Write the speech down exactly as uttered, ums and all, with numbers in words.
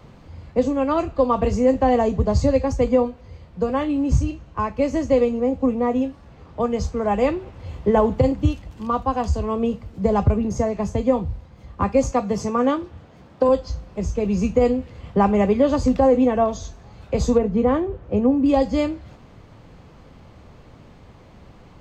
És un honor, com a presidenta de la Diputació de Castelló, donar inici a aquest esdeveniment culinari on explorarem l'autèntic mapa gastronòmic de la província de Castelló. Aquest cap de setmana, tots els que visiten la meravellosa ciutat de Vinaròs es submergiran en un viatge